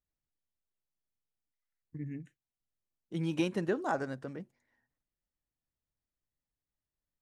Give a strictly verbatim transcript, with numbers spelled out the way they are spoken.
Uhum. E ninguém entendeu nada, né, também.